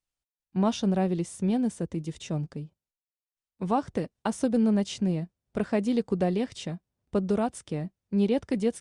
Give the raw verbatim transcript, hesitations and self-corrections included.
Маше нравились смены с этой девчонкой. Вахты, особенно ночные, проходили куда легче, под дурацкие, нередко детские